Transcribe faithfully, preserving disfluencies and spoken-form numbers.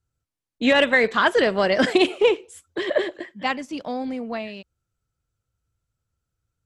You had a very positive one, at least. That is the only way